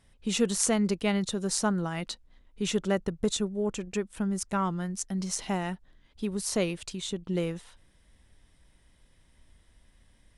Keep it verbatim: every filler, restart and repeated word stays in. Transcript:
He should ascend again into the sunlight. He should let the bitter water drip from his garments and his hair. He was saved. He should live.